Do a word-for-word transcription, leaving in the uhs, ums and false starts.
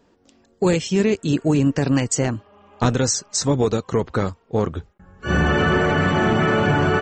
У эфіры і ў інтэрнэце. Адрас свабода кропка орг.